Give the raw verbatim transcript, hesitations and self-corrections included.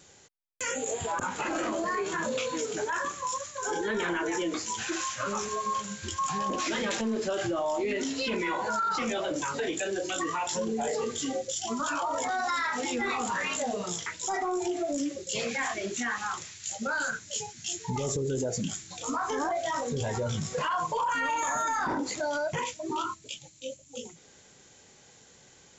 那你要拿着电池，那你要跟着车子哦，因为线没有线没有很长，所以你跟着车子，它车子才会前进。我们好了啦，你快拍的，快东西等一下，等一下哈。妈妈，你刚说这叫什么？这台叫什么？好快啊！车。